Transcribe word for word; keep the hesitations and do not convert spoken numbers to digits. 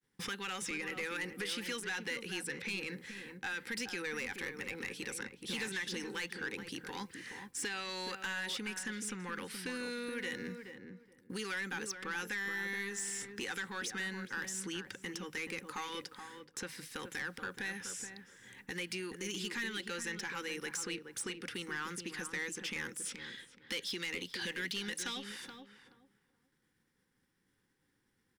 Like, what else are you going to do? And but she feels bad that he's in pain, uh, particularly after admitting that he doesn't he doesn't actually like hurting people. So uh, she makes him some mortal food, and we learn about his brothers. The other horsemen are asleep until they get called to fulfill their purpose. And they do, he kind of like goes into how they like sleep, sleep between rounds because there is a chance that humanity could redeem itself.